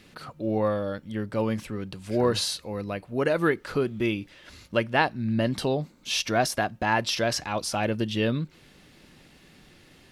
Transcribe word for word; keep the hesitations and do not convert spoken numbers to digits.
or you're going through a divorce or like whatever it could be, like that mental stress, that bad stress outside of the gym,